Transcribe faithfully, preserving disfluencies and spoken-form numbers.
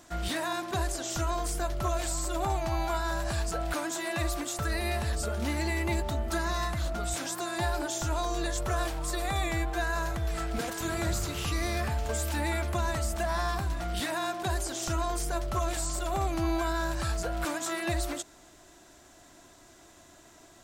Я опять сошел с тобой с ума. Закончились мечты, звонили не туда. Но все, что я нашел, лишь про тебя. Мертвые стихи, пустые поезда. Я опять сошел с тобой с ума. Закончились мечты.